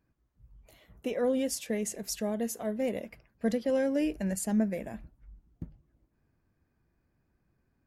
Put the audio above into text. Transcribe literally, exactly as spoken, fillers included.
The earliest trace of Stradus are Vedic, particularly in the Samaveda.